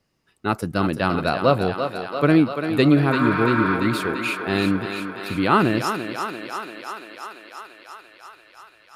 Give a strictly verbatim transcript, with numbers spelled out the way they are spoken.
Not to dumb it down to that level, but I mean, then you have the ability to research. And to be honest,